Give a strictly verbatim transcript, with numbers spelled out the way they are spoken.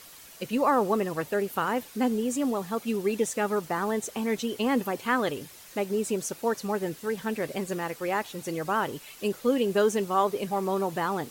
If you are a woman over thirty-five, magnesium will help you rediscover balance, energy, and vitality. Magnesium supports more than three hundred enzymatic reactions in your body, including those involved in hormonal balance.